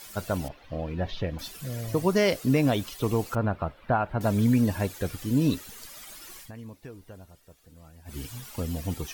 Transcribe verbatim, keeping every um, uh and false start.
方もいらっしゃいます。そこで目が行き届かなかった、ただ耳に入った時に何も手を打たなかったっていうのは、やはりこれもう本当